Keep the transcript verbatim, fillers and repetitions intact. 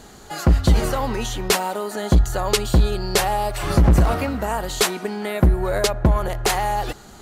She told me she models and she told me she an actress. Talking about her, she been everywhere up on the atlas.